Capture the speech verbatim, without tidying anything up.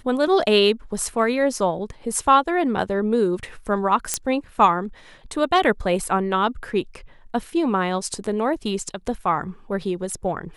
When little Abe was four years old, his father and mother moved from Rock Spring Farm to a better place on Knob Creek, a few miles to the northeast of the farm where he was born.